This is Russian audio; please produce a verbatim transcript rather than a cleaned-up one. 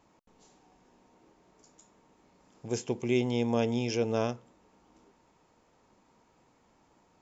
выступление манижа на